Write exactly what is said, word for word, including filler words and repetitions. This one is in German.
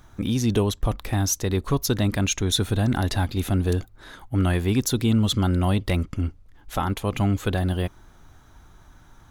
Ein Easy-Dose-Podcast, der dir kurze Denkanstöße für deinen Alltag liefern will. Um neue Wege zu gehen, muss man neu denken. Verantwortung für deine Reaktion.